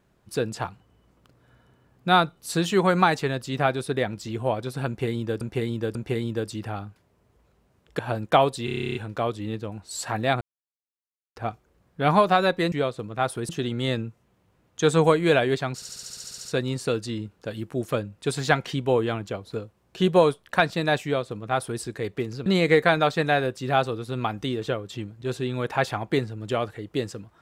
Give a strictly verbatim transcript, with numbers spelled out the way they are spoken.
正常。那持续会卖钱的吉他就是两极化，就是很便宜的、很便宜的、很便宜的吉他，很高级、很高级那种产量很大。然后他在编曲要什么，他随曲里面就是会越来越像声音设计的一部分，就是像 keyboard 一样的角色。keyboard 看现在需要什么，它随时可以变什么。你也可以看到现在的吉他手就是满地的效果器嘛，就是因为他想要变什么就要可以变什么。